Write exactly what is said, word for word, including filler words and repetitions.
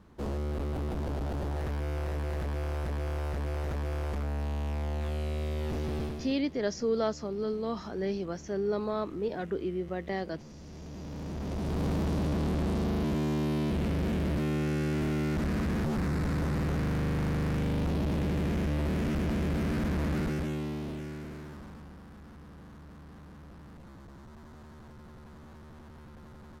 ކީރިތި ރަސޫލާ ﷺ ޢަލައިހި ވަސައްލަމާ މި އަޑު އިވި ވަޑައިގަތު